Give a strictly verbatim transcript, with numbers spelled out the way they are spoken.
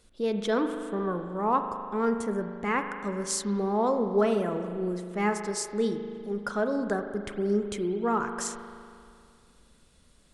He had jumped from a rock onto the back of a small whale who was fast asleep and cuddled up between two rocks.